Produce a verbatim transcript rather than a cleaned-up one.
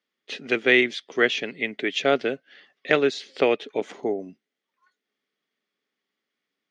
The waves crashing into each other, Alice thought of home.